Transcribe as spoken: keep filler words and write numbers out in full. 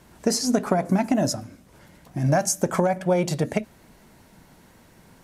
This is the correct mechanism, and that's the correct way to depict